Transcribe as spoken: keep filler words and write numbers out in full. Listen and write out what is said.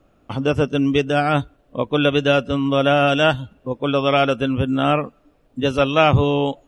محدثة بدعة وكل بدعة ضلالة وكل ضلالة في النار. جزا الله